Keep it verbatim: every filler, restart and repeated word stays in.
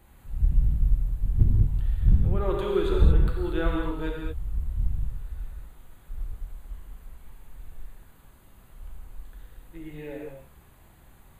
And what I'll do is I'll let it cool down a little bit. The uh,